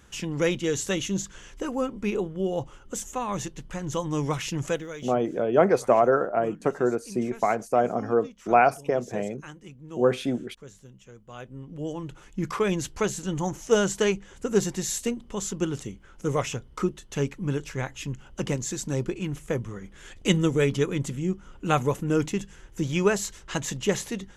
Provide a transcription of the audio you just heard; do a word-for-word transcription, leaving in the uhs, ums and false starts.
radio stations, there won't be a war as far as it depends on the Russian Federation. My uh, youngest daughter, I took her to see Feinstein on her last campaign, where she... President Joe Biden warned Ukraine's president on Thursday that there's a distinct possibility that Russia could take military action against its neighbour in February. In the radio interview, Lavrov noted the U S had suggested